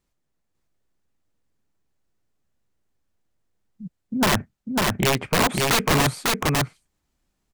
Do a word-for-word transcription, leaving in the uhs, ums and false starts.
É, é, e aí, tipo, é um ciclo, é um ciclo, né?